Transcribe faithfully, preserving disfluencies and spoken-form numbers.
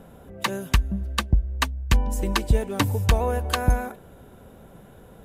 Yeah. Cindy Jedwa kupaweka